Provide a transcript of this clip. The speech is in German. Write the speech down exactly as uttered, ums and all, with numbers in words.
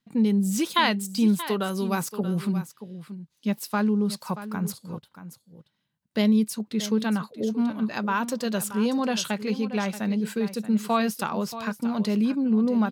den Sicherheitsdienst oder sowas gerufen. Jetzt war Lulus Kopf ganz rot. Benny zog die Schulter nach oben und erwartete, dass Remo der Schreckliche gleich seine gefürchteten Fäuste auspacken und der lieben Lulu mal